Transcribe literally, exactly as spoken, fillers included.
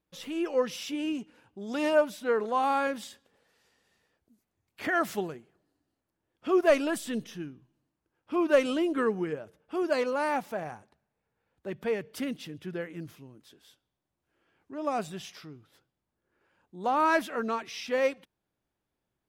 he or she lives their lives carefully, who they listen to, who they linger with, who they laugh at, they pay attention to their influences. Realize this truth. Lives are not shaped